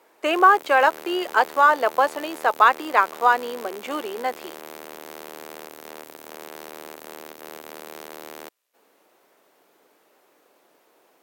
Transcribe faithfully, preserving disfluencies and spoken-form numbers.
તેમાં ચળકતી અથવા લપસણી સપાટી રાખવાની મંજૂરી નથી.